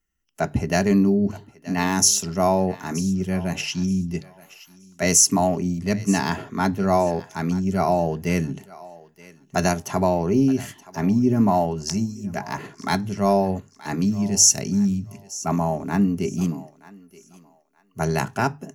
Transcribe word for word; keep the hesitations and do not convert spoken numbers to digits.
و پدر نوح نصر را امیر رشید و اسماعیل ابن احمد را امیر عادل و در تواریخ امیر ماضی و احمد را امیر سعید و مانند این. و لقب